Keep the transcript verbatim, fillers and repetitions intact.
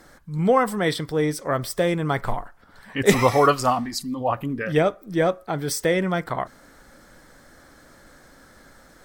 More information, please, or I'm staying in my car. It's the horde of zombies from The Walking Dead. Yep, yep. I'm just staying in my car.